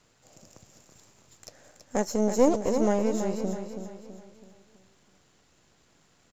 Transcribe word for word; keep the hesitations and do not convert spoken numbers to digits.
один день из моей жизни.